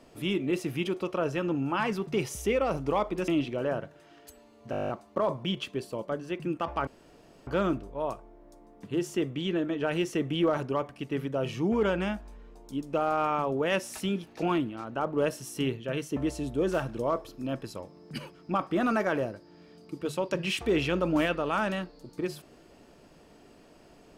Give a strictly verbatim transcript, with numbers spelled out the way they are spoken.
Vi, nesse vídeo eu tô trazendo mais o terceiro airdrop dessa range, galera. Da Probit, pessoal. Para dizer que não tá pagando, ó. Recebi, né? Já recebi o airdrop que teve da Jura, né? E da Wessing Coin, a W S C. Já recebi esses dois airdrops, né, pessoal? Uma pena, né, galera? Que o pessoal tá despejando a moeda lá, né? O preço